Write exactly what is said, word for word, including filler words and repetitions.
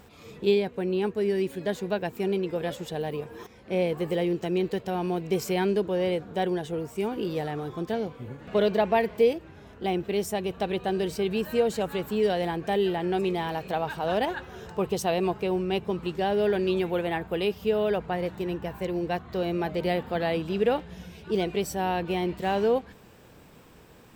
y ellas pues ni han podido disfrutar sus vacaciones ni cobrar su salario. Eh, desde el ayuntamiento estábamos deseando poder dar una solución y ya la hemos encontrado. Por otra parte, la empresa que está prestando el servicio se ha ofrecido a adelantar las nóminas a las trabajadoras, porque sabemos que es un mes complicado, los niños vuelven al colegio, los padres tienen que hacer un gasto en material escolar y libros, y la empresa que ha entrado